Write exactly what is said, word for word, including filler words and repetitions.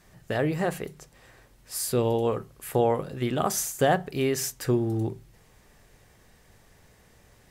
there you have it. So for the last step is to